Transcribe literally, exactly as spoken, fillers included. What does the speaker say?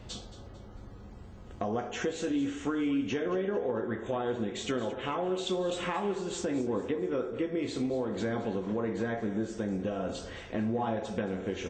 electricity-free generator, or it requires an external power source? How does this thing work? Give me the, give me some more examples of what exactly this thing does and why it's beneficial.